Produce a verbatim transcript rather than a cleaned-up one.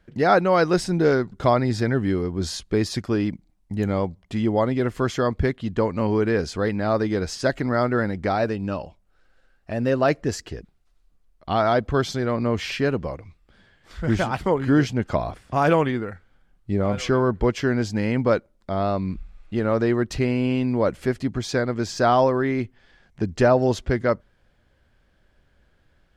Yeah, no, I listened to Connie's interview. It was basically, you know, do you want to get a first-round pick? You don't know who it is. Right now they get a second-rounder and a guy they know. And they like this kid. I, I personally don't know shit about him. Gruz- I don't Gruzhnikov. I don't either. You know, I'm sure either. We're butchering his name, but, um, you know, they retain, what, fifty percent of his salary. The Devils pick up